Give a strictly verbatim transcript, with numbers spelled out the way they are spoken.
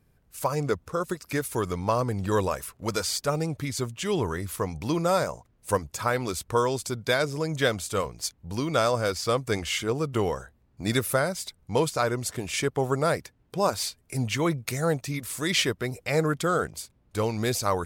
Find the perfect gift for the mom in your life with a stunning piece of jewelry from Blue Nile. From timeless pearls to dazzling gemstones, Blue Nile has something she'll adore. Need it fast? Most items can ship overnight. Plus, enjoy guaranteed free shipping and returns. Don't miss our